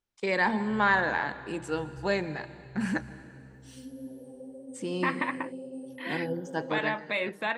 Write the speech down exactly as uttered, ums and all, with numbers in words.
que eras mala y sos buena. Sí, me gusta, Para correcto. pensar